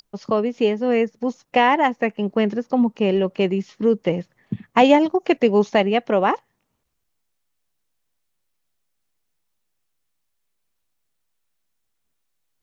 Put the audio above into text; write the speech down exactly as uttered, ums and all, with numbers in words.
los hobbies y eso es buscar hasta que encuentres como que lo que disfrutes. ¿Hay algo que te gustaría probar?